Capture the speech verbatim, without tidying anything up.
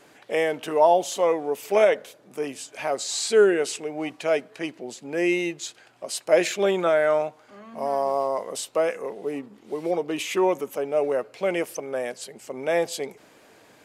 and to also reflect these, how seriously we take people's needs, especially now. Mm-hmm. uh, we, we want to be sure that they know we have plenty of financing. Financing